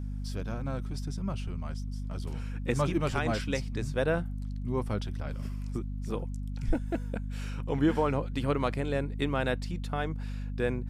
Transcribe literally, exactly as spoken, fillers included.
Das Wetter an der Küste ist immer schön meistens. Also es immer, gibt immer kein schlechtes Wetter. Nur falsche Kleidung. So. Und wir wollen dich heute mal kennenlernen in meiner Tea Time, denn